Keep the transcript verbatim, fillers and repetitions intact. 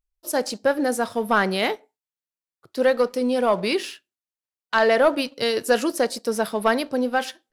narzuca ci pewne zachowanie, którego ty nie robisz, ale robi, y, zarzuca ci to zachowanie, ponieważ